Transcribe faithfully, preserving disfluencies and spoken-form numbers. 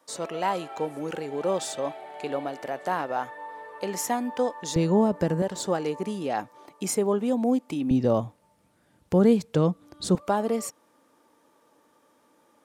Sor laico muy riguroso que lo maltrataba, el santo llegó a perder su alegría y se volvió muy tímido. Por esto, sus padres